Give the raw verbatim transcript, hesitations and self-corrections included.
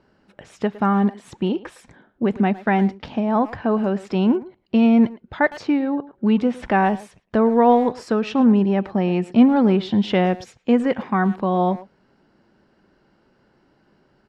Stefan Speaks with my friend Kale co-hosting. In part two, we discuss the role social media plays in relationships. Is it harmful?